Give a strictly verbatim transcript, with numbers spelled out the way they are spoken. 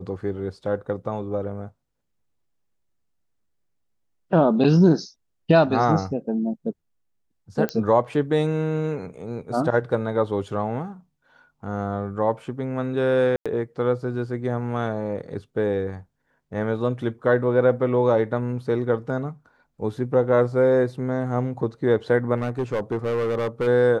तो फिर स्टार्ट करता हूँ उस बारे में। अच्छा, बिजनेस। क्या बिजनेस हाँ क्या करना है फिर? सर, कैसे? ड्रॉप शिपिंग हाँ। स्टार्ट करने का सोच रहा हूँ मैं। ड्रॉप शिपिंग म्हणजे एक तरह से जैसे कि हम अ, इस पे अमेज़ोन फ्लिपकार्ट वगैरह पे लोग आइटम सेल करते हैं ना, उसी प्रकार से इसमें हम खुद की वेबसाइट बना के शॉपिफाई वगैरह पे